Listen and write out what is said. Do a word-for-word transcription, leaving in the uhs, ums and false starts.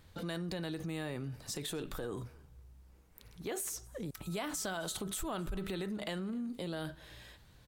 Den anden, den er lidt mere øh, seksuelt præget. Yes. Ja, så strukturen på det bliver lidt en anden, eller